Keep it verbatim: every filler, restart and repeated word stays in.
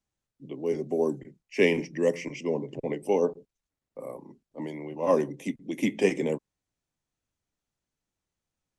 the way the board changed directions going to twenty-four. Um, I mean, we've already, we keep, we keep taking every